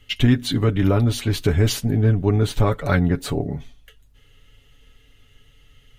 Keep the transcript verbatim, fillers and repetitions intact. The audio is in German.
stets über die Landesliste Hessen in den Bundestag eingezogen.